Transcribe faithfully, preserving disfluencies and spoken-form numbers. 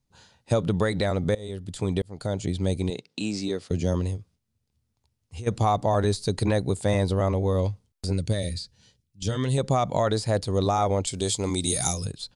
help to break down the barriers between different countries, making it easier for German hip-hop artists to connect with fans around the world. In the past, German hip-hop artists had to rely on traditional media outlets,